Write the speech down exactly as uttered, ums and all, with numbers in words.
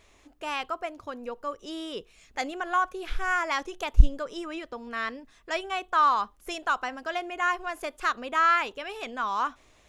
แกก็เป็นคนยกเก้าอี้แต่นี่มันรอบที่ห้าแล้วที่แกทิ้งเก้าอี้ไว้อยู่ตรงนั้นแล้วยังไงต่อซีนต่อไปมันก็เล่นไม่ได้เพราะมันเซตฉากไม่ได้แกไม่เห็นหรอ